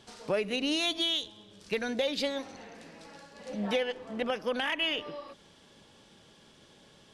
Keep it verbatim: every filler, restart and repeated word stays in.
Poi dirigli che non deixa de, de vacunare